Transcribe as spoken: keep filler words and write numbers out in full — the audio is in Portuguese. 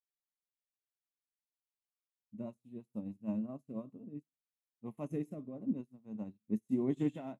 Dar sugestões, né. Nossa, eu adorei. Eu vou fazer isso agora mesmo, na verdade. Ver se hoje eu já